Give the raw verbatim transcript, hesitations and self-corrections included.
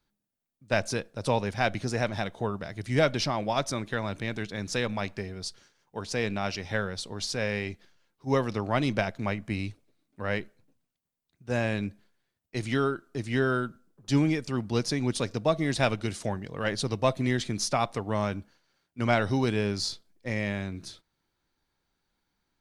That's it. That's all they've had because they haven't had a quarterback. If you have Deshaun Watson on the Carolina Panthers and say a Mike Davis or say a Najee Harris or say whoever the running back might be, right? Then if you're if you're doing it through blitzing, which like the Buccaneers have a good formula, right? So the Buccaneers can stop the run no matter who it is, and